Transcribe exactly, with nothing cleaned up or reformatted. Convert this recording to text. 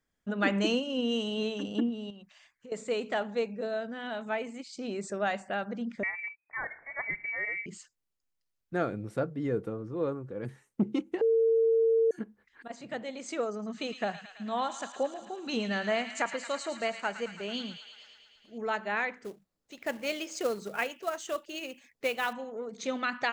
Mas nem em, em receita vegana vai existir isso, vai estar brincando isso. Não, eu não sabia, eu tava zoando, cara. Mas fica delicioso, não fica? Nossa, como combina, né? Se a pessoa souber fazer bem o lagarto, fica delicioso. Aí tu achou que pegava, o- tinha uma